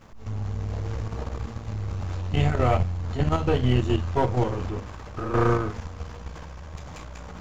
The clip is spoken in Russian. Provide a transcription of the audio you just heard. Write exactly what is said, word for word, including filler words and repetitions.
Игра, где надо ездить по городу. Р-р-р.